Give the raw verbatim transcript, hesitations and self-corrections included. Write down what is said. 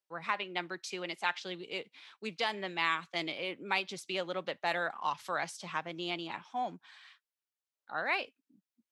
we're having number two, and it's actually, it, we've done the math, and it might just be a little bit better off for us to have a nanny at home. All right.